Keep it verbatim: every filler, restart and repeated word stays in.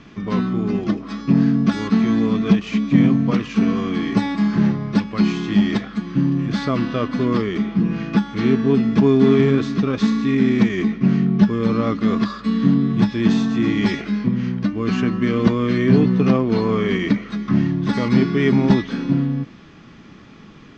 Баку, лодки лодочки большой, ну почти, и сам такой, и будут былые страсти, в Ираках не трясти, больше белою травой, с камней примут